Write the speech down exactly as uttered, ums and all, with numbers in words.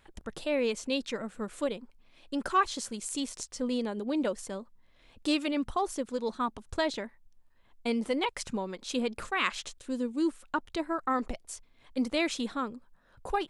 at the precarious nature of her footing, incautiously ceased to lean on the window-sill, gave an impulsive little hop of pleasure, and the next moment she had crashed through the roof up to her armpits, and there she hung, quite